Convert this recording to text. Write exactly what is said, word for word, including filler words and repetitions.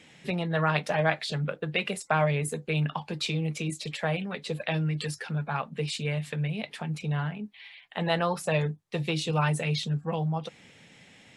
in the right direction, but the biggest barriers have been opportunities to train, which have only just come about this year for me at twenty-nine, and then also the visualization of role models.